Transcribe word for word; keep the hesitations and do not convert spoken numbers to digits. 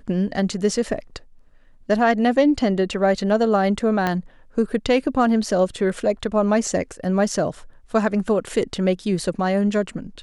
and to this effect, that I had never intended to write another line to a man who could take upon himself to reflect upon my sex and myself for having thought fit to make use of my own judgment.